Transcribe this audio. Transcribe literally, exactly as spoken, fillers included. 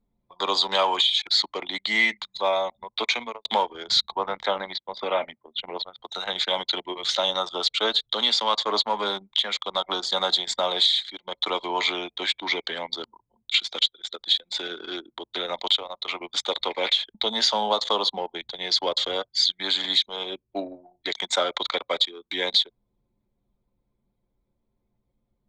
wyrozumiałość Superligi. Dwa, no toczymy rozmowy z potencjalnymi sponsorami, toczymy rozmowy z potencjalnymi firmami, które były w stanie nas wesprzeć. To nie są łatwe rozmowy, ciężko nagle z dnia na dzień znaleźć firmę, która wyłoży dość duże pieniądze, trzysta czterysta tysięcy, bo tyle nam potrzeba na to, żeby wystartować. To nie są łatwe rozmowy i to nie jest łatwe. Zmierzyliśmy pół, jak nie całe Podkarpacie, odbijając się